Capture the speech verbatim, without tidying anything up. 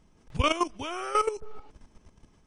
Woo, woo!